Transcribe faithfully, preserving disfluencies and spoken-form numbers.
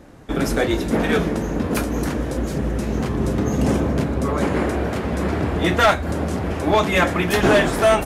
Происходить. Вперед. Итак, вот я приближаюсь к станции.